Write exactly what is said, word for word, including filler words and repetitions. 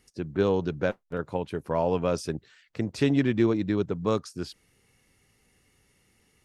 to build a better culture for all of us, and continue to do what you do with the books. This